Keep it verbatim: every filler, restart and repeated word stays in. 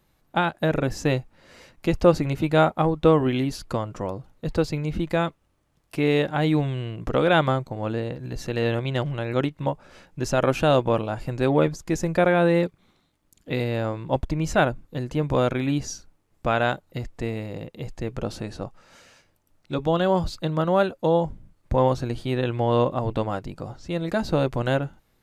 A R C, que esto significa Auto Release Control. Esto significa que hay un programa, como le, le, se le denomina un algoritmo, desarrollado por la gente de Waves, que se encarga de eh, optimizar el tiempo de release para este, este proceso. Lo ponemos en manual o podemos elegir el modo automático. Si en el caso de poner